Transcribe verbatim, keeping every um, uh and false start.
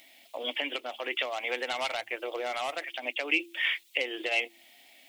un centro, mejor dicho, a nivel de Navarra, que es del gobierno de Navarra, que está en Echauri, el de